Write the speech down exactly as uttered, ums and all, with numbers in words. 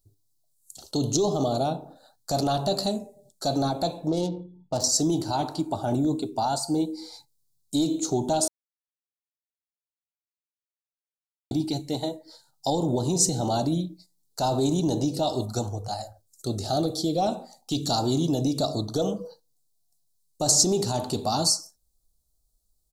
तो जो हमारा कर्नाटक है, कर्नाटक में पश्चिमी घाट की पहाड़ियों के पास में एक छोटा सा कहते हैं, और वहीं से हमारी कावेरी नदी का उद्गम होता है। तो ध्यान रखिएगा कि कावेरी नदी का उद्गम पश्चिमी घाट के पास